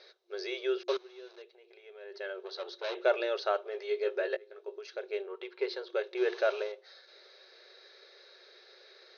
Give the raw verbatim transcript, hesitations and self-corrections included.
मज़ीद useful videos देखने के लिए मेरे चैनल को सब्सक्राइब कर लें और साथ में दिए गए बेल आइकन को पुश करके नोटिफिकेशंस को एक्टिवेट कर लें।